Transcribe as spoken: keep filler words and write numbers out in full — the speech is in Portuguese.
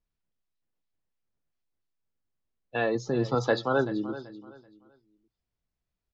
É, isso aí, são as sete maravilhas.